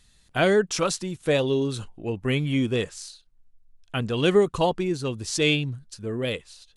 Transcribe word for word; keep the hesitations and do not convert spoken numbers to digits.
Our trusty fellows will bring you this, and deliver copies of the same to the rest.